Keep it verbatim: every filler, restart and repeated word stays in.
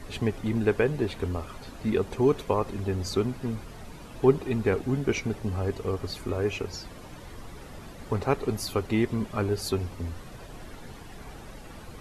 ich mit ihm lebendig gemacht, die ihr tot wart in den Sünden und in der Unbeschnittenheit eures Fleisches, und hat uns vergeben alle Sünden.